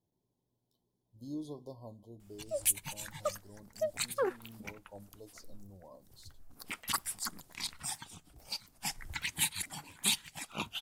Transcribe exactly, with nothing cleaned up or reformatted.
Views of the Hundred Days Recon have grown increasingly more complex and nuanced.